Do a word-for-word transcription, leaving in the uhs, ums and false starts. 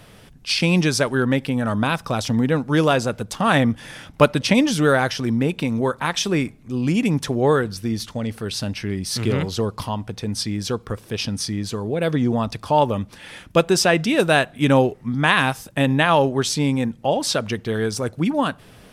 changes that we were making in our math classroom. We didn't realize at the time, but the changes we were actually making were actually leading towards these twenty-first century skills mm-hmm. or competencies or proficiencies or whatever you want to call them. But this idea that, you know, math, and now we're seeing in all subject areas, like we want